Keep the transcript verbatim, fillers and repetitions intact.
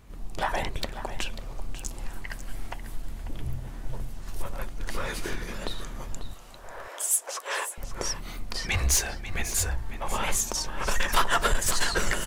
Lavendel, Lavendel. Minze, Minze, Minze.